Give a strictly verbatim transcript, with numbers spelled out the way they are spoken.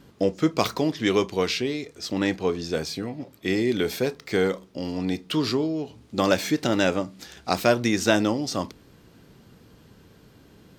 On peut par contre lui reprocher son improvisation et le fait qu'on est toujours dans la fuite en avant, à faire des annonces en